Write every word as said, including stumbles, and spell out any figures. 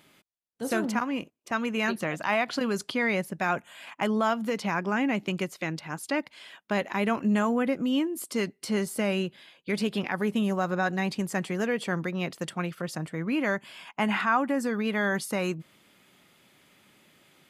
Those so tell me, tell me the answers. I actually was curious about, I love the tagline. I think it's fantastic, but I don't know what it means to, to say you're taking everything you love about nineteenth century literature and bringing it to the twenty-first century reader. And how does a reader say,